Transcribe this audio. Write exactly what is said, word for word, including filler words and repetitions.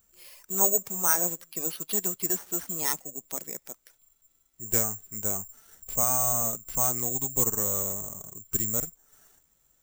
Много помага за такива случаи да отида с някого първия път. Да, да. Това, това е много добър а, пример.